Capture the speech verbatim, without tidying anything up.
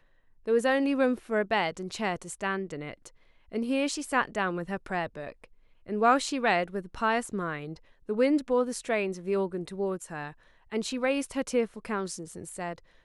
There was only room for a bed and chair to stand in it, and here she sat down with her prayer book. And while she read with a pious mind, the wind bore the strains of the organ towards her, and she raised her tearful countenance and said,